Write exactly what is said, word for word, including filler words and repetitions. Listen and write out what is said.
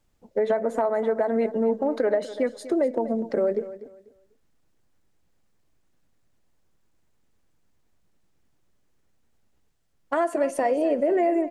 Eu já gostava mais de jogar no, no controle. Acho que eu acostumei com o controle. Ah, você vai sair? Beleza,